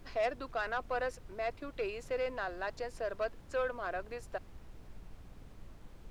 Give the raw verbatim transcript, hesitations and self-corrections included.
हेर दुकानां परस मॅथ्यू टेइसेरे नाल्लाचें सरबत चड म्हारग दिसता.